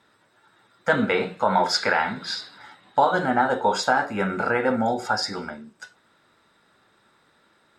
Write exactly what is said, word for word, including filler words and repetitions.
També, com els crancs, poden anar de costat i enrere molt fàcilment.